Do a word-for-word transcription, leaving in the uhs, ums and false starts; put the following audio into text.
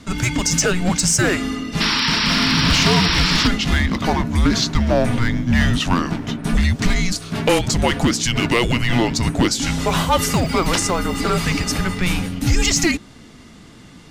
the people to tell you what to say. The show is essentially a kind of list-demanding news round. Will you please answer my question about whether you'll answer the question? Well, I've thought about my sign-off, and I think it's going to be... You just do...